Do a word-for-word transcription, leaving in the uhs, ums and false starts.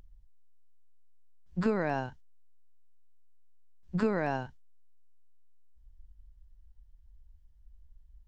Gura, Gura.